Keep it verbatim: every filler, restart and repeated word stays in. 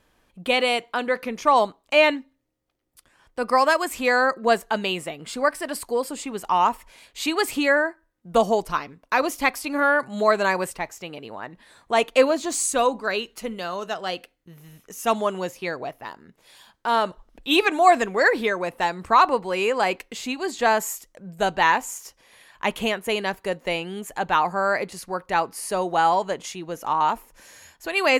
get it under control. And the girl that was here was amazing. She works at a school, so she was off. She was here the whole time. I was texting her more than I was texting anyone. Like, it was just so great to know that, like, th- someone was here with them. Um, even more than we're here with them, probably. Like, she was just the best. I can't say enough good things about her. It just worked out so well that she was off. So anyways,